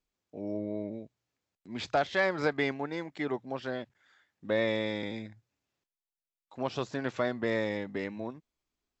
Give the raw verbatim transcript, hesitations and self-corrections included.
הוא משתעשע עם זה באימונים, כאילו, כמו ש... ב... כמו שעושים לפעמים ב... באימון.